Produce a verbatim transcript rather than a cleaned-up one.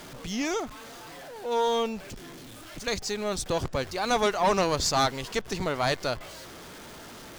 Bier und vielleicht sehen wir uns doch bald. Die Anna wollte auch noch was sagen. Ich gebe dich mal weiter.